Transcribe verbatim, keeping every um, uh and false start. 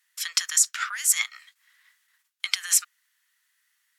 into this prison, into this